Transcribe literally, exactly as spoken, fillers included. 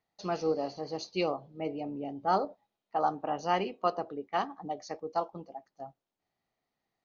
mesures de gestió mediambiental que l'empresari pot aplicar en executar el contracte.